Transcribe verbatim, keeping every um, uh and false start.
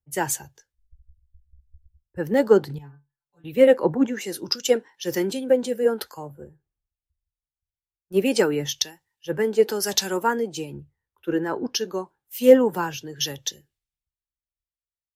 zasad. Pewnego dnia Oliwierek obudził się z uczuciem, że ten dzień będzie wyjątkowy. Nie wiedział jeszcze, że będzie to zaczarowany dzień, który nauczy go wielu ważnych rzeczy.